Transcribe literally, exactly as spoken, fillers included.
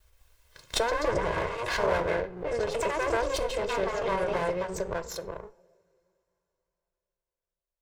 John Dewey, however, was expressed interest in reviving the festival.